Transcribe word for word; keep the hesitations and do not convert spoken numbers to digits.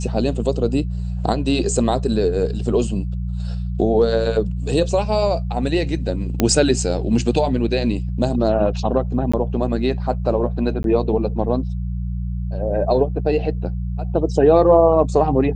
حاليا في الفتره دي عندي السماعات اللي اللي في الاذن، وهي بصراحه عمليه جدا وسلسه ومش بتقع من وداني مهما اتحركت مهما رحت ومهما جيت، حتى لو رحت النادي الرياضي ولا اتمرنت، آه، او رحت في اي حته، حتى في السياره بصراحه مريحه.